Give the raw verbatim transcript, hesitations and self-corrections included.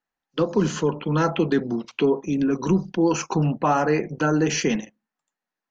Dopo il fortunato debutto il gruppo scompare dalle scene.